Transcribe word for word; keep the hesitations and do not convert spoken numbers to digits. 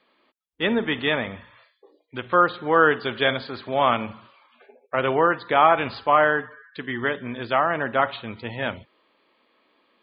In the beginning, the first words of Genesis one are the words God inspired to be written as our introduction to Him.